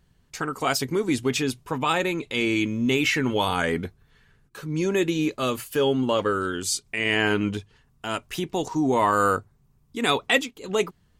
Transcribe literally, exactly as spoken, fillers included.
Turner Classic Movies, which is providing a nationwide community of film lovers and uh, people who are, you know, edu- like